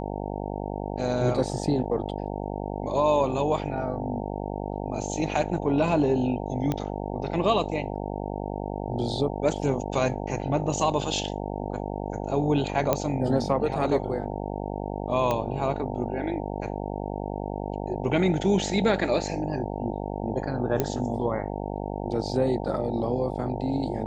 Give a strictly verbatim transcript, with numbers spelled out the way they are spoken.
اه. متأسسين برضو. آه، اللي هو احنا مؤسسين حياتنا كلها للكمبيوتر، وده كان غلط يعني. بالظبط. بس فكانت مادة صعبة فشخ، وكانت كانت أول حاجة أصلا يعني ليها صعبتها علاقة عليكم يعني. اه ليها علاقة بالبروجرامينج. كانت البروجرامينج اتنين و تلاتة بقى كانوا أسهل منها بكتير، يعني ده كان الغريب في الموضوع يعني. ده ازاي ده اللي هو فاهم دي يعني